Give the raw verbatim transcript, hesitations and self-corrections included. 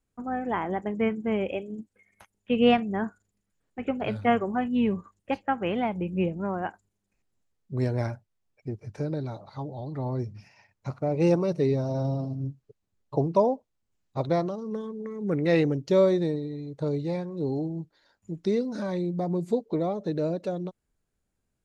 Không có lại là ban đêm về em chơi game nữa. Nói chung là em À, chơi cũng hơi nhiều, chắc có vẻ là bị nghiện rồi ạ. Nguyên à, thì, thì thế này là không ổn rồi. Thật ra game ấy thì ờ, cũng tốt. Thật ra nó, nó, nó mình ngày mình chơi thì thời gian ví dụ một tiếng hai ba mươi phút rồi đó thì đỡ cho nó